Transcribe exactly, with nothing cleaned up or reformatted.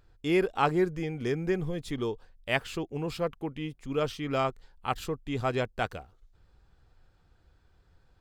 এর আগের দিন লেনদেন হয়েছিল একশো ঊনষাট কোটি চুরাশি লাখ আটষট্টি হাজার টাকা।